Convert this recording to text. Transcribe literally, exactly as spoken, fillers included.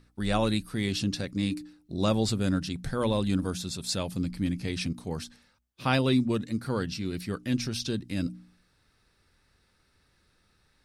reality creation technique, levels of energy, parallel universes of self in the communication course. Highly would encourage you, if you're interested in